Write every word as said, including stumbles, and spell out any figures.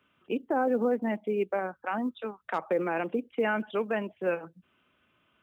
itāļu glezniecība, franču, kā piemēram Ticiāns, Rubens,